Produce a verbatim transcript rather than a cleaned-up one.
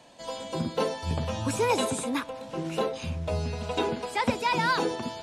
我现在就去寻他。小姐加油！